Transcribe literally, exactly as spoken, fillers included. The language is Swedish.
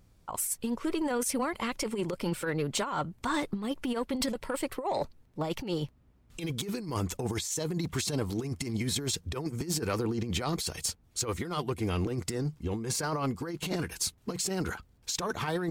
including those who aren't actively looking for a new job, but might be open to the perfect role, like me. In a given month, over seventy percent of LinkedIn users don't visit other leading job sites. So if you're not looking on LinkedIn, you'll miss out on great candidates, like Sandra. Start hiring